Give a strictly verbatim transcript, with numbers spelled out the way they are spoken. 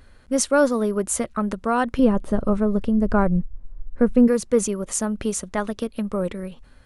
Miss Rosalie would sit on the broad piazza overlooking the garden, her fingers busy with some piece of delicate embroidery.